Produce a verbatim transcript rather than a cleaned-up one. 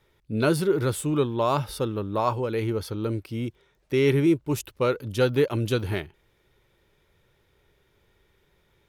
نضر رسول اللہ صلی اللہ علیہ وسلم کی تیرہویں پشت پر جد امجد ہیں۔